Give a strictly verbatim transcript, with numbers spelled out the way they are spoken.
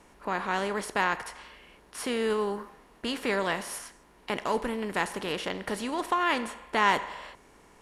who I highly respect, to be fearless and open an investigation, because you will find that